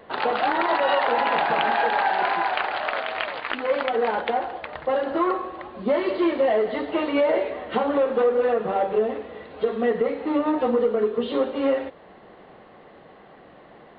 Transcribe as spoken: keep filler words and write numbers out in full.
सगळ्यांना यही मजा आता, परंतु यही चीज है जिसके लिए हम लोग दौड़ रहे हैं, भाग रहे हैं। जब मैं देखती हूँ तो मुझे बड़ी खुशी होती है।